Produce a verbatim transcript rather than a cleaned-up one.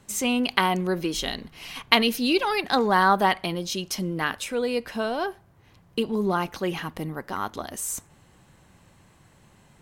and revision. And if you don't allow that energy to naturally occur, it will likely happen regardless.